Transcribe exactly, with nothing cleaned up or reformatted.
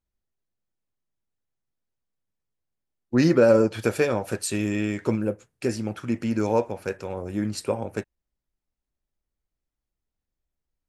Oui, bah, tout à fait. En fait, c'est comme la- quasiment tous les pays d'Europe. En fait, hein, il y a une histoire en fait